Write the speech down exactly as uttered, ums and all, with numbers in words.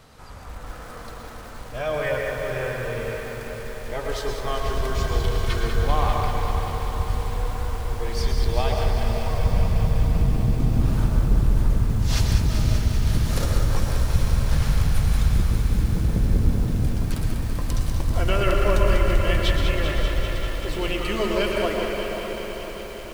Now we have to put in the ever so controversial block. Everybody seems to like it. Another important thing to mention here is when you do a lift like